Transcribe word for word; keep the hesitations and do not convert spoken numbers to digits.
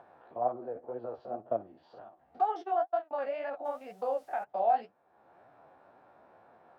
logo depois da Santa Missa. Dom Gil Antônio Moreira convidou os católicos